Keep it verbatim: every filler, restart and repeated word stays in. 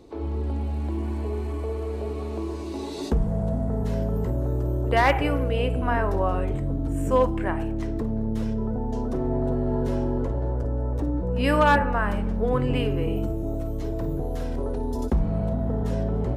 that you make my world so bright. You are my only way.